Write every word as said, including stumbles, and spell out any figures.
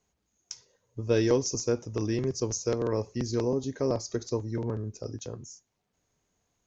They also set the limits of several physiological aspects of human intelligence.